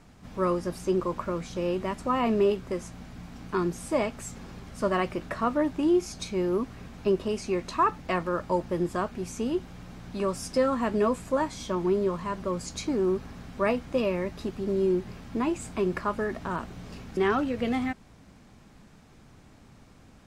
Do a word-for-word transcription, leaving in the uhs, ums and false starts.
rows of single crochet. That's why I made this um, six, so that I could cover these two in case your top ever opens up. You see, you'll still have no flesh showing. You'll have those two right there keeping you nice and covered up. Now you're gonna have